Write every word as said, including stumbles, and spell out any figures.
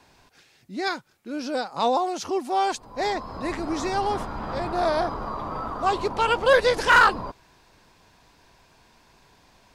Ja, dus uh, hou alles goed vast, hè? Denk aan mezelf en uh, laat je paraplu niet gaan!